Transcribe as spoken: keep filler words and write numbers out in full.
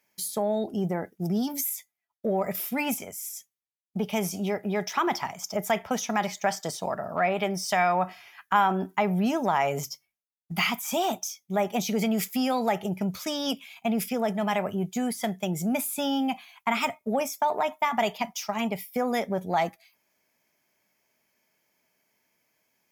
soul either leaves or it freezes because you're you're traumatized. It's like post-traumatic stress disorder, right? And so um, I realized that's it. Like, and she goes, and you feel like incomplete and you feel like no matter what you do, something's missing. And I had always felt like that, but I kept trying to fill it with like